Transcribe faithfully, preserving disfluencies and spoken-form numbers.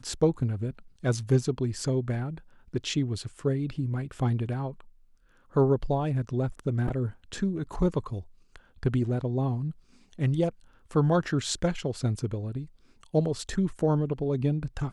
spoken of it as visibly so bad that she was afraid he might find it out. Her reply had left the matter too equivocal to be let alone, and yet, for Marcher's special sensibility, almost too formidable again to touch.